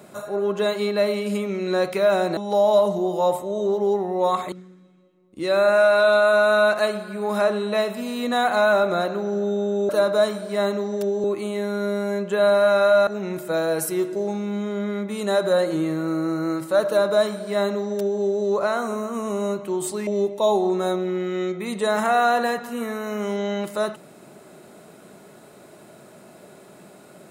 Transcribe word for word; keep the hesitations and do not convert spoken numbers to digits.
يخرج إليهم لكان الله غفور رحيم. يا أيها الذين آمنوا تبينوا إن جاءكم فاسق بنبأ فتبينوا أن تصيبوا قوما بجهالة فت